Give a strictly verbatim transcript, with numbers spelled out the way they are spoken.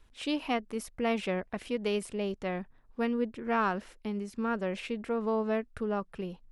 She had this pleasure a few days later, when with Ralph and his mother she drove over to Lochley.